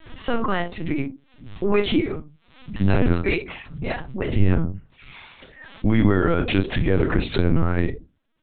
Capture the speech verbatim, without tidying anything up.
So glad to be with you, so to speak. Yeah, with you. We were uh, just together, Krista and I,